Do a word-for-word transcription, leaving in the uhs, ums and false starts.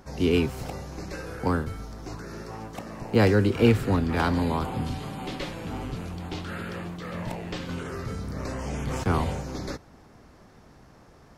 The eighth. Or... Yeah, you're the eighth one that I'm unlocking. So...